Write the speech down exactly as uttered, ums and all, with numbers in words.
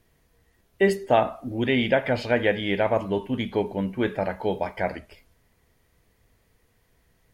Ez da gure irakasgaiari erabat loturiko kontuetarako bakarrik.